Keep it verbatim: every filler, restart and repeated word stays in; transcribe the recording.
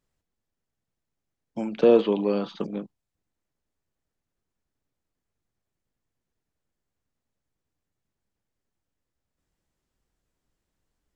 ممتاز والله يا اسطى بجد.